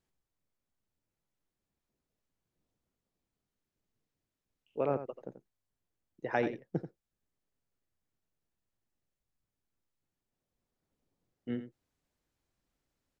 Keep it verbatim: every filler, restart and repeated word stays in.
ولا هتبطل. دي حقيقة. مم.